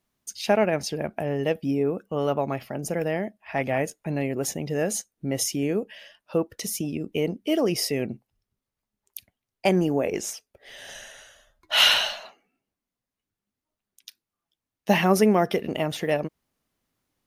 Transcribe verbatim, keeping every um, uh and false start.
Shout out Amsterdam. I love you. Love all my friends that are there. Hi guys. I know you're listening to this. Miss you. Hope to see you in Italy soon. Anyways, the housing market in Amsterdam